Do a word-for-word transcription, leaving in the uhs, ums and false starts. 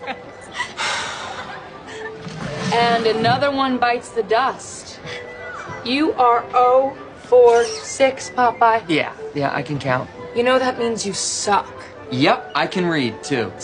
And another one bites the dust. You are oh for six, Popeye. Yeah, yeah, I can count. You know that means you suck. Yep, I can read, too.